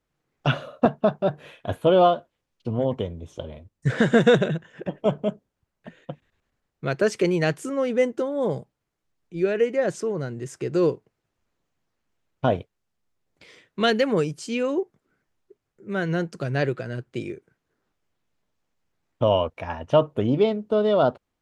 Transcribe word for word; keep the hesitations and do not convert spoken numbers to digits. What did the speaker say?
あ、それは、ちょっと盲点でしたね。まあ確かに夏のイベントも言われりゃそうなんですけど、はい。まあでも一応、まあなんとかなるかなっていう。そうか。ちょっとイベントでは